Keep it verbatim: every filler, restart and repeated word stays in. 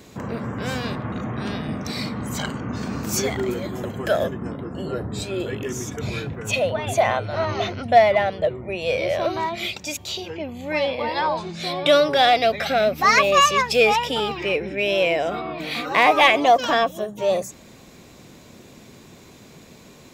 Go G's. Take time, but I'm the real. Just keep it real. Don't got no confidence, you just keep it real. I got no confidence.